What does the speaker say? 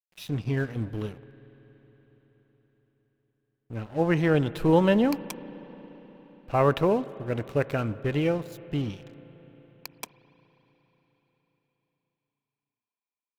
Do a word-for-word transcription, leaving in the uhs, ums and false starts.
here in blue. Now over here in the tool menu, power tool, we're going to click on video speed.